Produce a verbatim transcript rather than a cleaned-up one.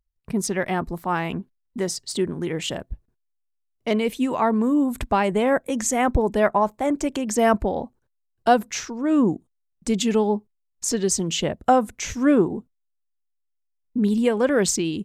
consider amplifying this student leadership. And if you are moved by their example, their authentic example of true digital citizenship, of true media literacy,